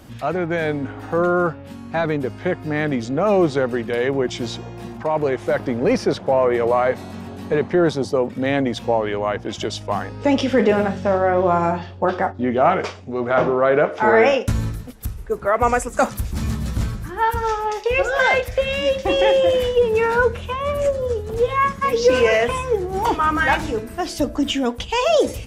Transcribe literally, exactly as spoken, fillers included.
Other than her having to pick Mandy's nose every day, which is probably affecting Lisa's quality of life, it appears as though Mandy's quality of life is just fine. Thank you for doing a thorough uh, workup. You got it. We'll have her right up for All right. it. Good girl, Mamas, let's go. Oh, there's my baby, and you're okay. Yeah, she you're is. okay. Oh, Mama. Love you. That's so good you're okay.